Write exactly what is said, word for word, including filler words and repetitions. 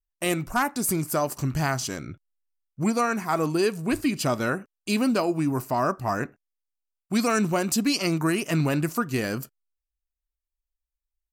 and practicing self-compassion. We learned how to live with each other, even though we were far apart. We learned when to be angry and when to forgive.